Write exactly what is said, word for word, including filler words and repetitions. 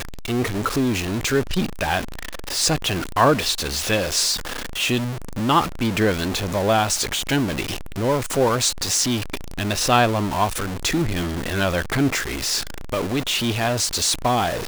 in conclusion, to repeat that such an artist as this should not be driven to the last extremity, nor forced to seek an asylum offered to him in other countries, but which he has despised